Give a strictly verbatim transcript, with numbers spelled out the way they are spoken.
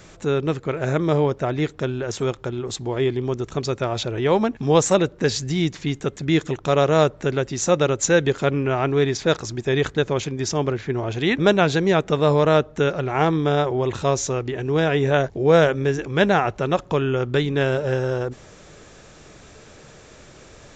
نذكر أهمها هو تعليق الأسواق الأسبوعية لمدة خمسة عشر يوما، مواصلة التشديد في تطبيق القرارات التي صدرت سابقا عن والي صفاقس بتاريخ ثلاثة وعشرين ديسمبر ألفين وعشرين، منع جميع التظاهرات العامة والخاصة بأنواعها، ومنع التنقل بين